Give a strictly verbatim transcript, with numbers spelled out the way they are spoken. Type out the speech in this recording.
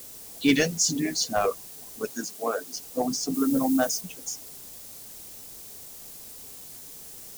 He didn't seduce her with his words, but with subliminal messages.